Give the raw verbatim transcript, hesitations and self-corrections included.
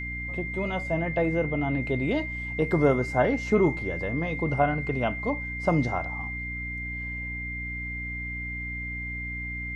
कि क्यों ना सैनिटाइजर बनाने के लिए एक व्यवसाय शुरू किया जाए। मैं एक उदाहरण के लिए आपको समझा रहा हूं।